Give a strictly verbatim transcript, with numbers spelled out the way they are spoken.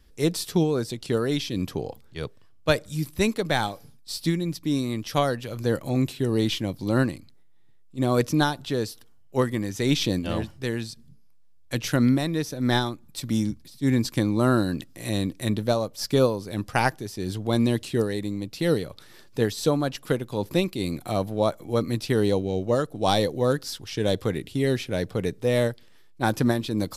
its tool is a curation tool. Yep. But you think about students being in charge of their own curation of learning. You know, it's not just organization. No. There's, there's a tremendous amount to be students can learn and, and develop skills and practices when they're curating material. There's so much critical thinking of what, what material will work, why it works, should I put it here, should I put it there, not to mention the